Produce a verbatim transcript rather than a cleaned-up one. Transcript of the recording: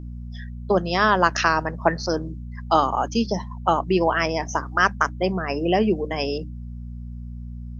ตัวเนี้ยราคามันคอนเซิร์นเอ่อที่จะเอ่อ บี โอ ไอ อ่ะสามารถตัดได้ไหมแล้วอยู่ใน